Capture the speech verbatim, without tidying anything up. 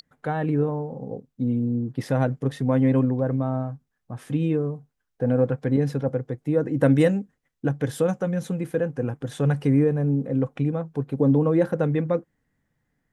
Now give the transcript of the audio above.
cálido y quizás al próximo año ir a un lugar más, más frío, tener otra experiencia, otra perspectiva. Y también las personas también son diferentes, las personas que viven en, en los climas, porque cuando uno viaja también va